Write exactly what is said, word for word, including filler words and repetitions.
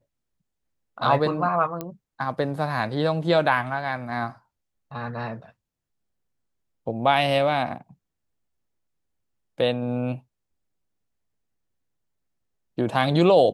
อะไรคุณเอาเป็นว่ามาบ้างเอาเป็นสถานที่ท่องเที่ยวดังแล้วกันเอาอ่าได้ได้ผมใบ้ให้ว่าเป็นอยู่ทางยุโรป